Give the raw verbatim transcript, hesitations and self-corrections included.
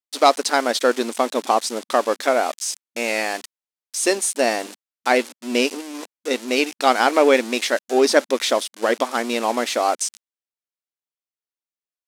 was about the time I started doing the Funko Pops and the cardboard cutouts. And since then, I've made it made gone out of my way to make sure I always have bookshelves right behind me in all my shots.